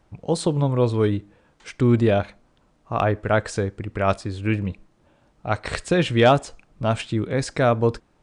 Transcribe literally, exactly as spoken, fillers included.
v osobnom rozvoji, štúdiách a aj praxe pri práci s ľuďmi. Ak chceš viac, navštív es ká bodka